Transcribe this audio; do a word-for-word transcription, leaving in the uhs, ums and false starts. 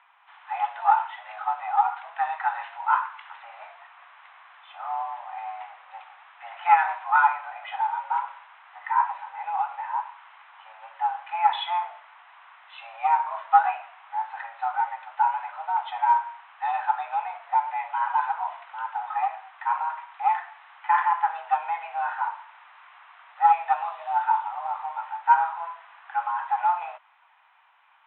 えっとは指名方面をtout un carrefour c'est جو בקרב רפואה הידועים של הרמב"ם וכאן לפנינו עוד מעט כי מדרכי השם שיהיה הגוף בריא ואז צריך למצוא גם את אותן הנקודות של הדרך הבינונית גם במהלך הגוף מה אתה אוכל, כמה, איך ככה אתה מתדמה בדרכיו זה ההתדמות בדרכיו, ברור רחום, הפלטה רחום כלומר אתה לא